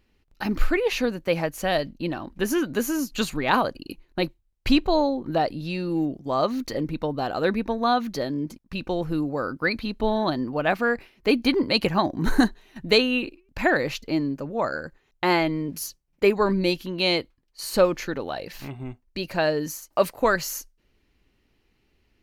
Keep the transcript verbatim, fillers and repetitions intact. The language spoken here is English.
I'm pretty sure that they had said, you know, this is this is just reality. Like, people that you loved and people that other people loved and people who were great people and whatever, they didn't make it home. They perished in the war. And they were making it so true to life. Mm-hmm. Because, of course,